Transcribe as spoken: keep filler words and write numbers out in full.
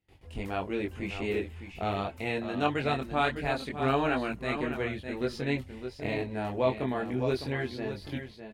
came out. Really appreciate it. Uh, and the numbers on the podcast are growing. I want to thank everybody who's been listening, and uh, welcome our new listeners, and keep